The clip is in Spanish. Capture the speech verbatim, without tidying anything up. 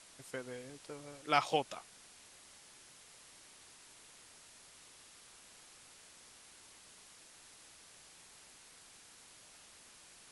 F de la J.